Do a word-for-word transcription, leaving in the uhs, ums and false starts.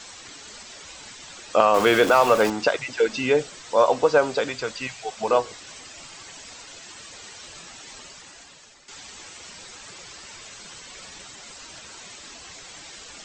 Ờ, về Việt Nam là thành Chạy đi chờ chi ấy. Ờ, ông có xem Chạy đi chờ chi một một không?